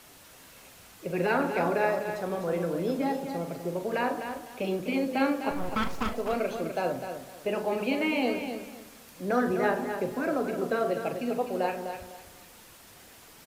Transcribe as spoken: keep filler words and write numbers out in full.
Es verdad que ahora escuchamos a Moreno Bonilla, escuchamos al Partido Popular, que intentan avanzar estos buenos resultados, pero conviene no olvidar que fueron los diputados del Partido Popular